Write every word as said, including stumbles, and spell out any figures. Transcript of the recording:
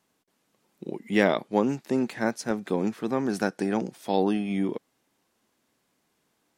Yeah, one thing cats have going for them is that they don't follow you